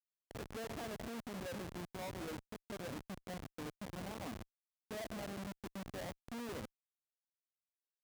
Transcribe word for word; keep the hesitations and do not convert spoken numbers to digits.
That kind of thinking that has resulted in people that are coming on. That money needs to be back here.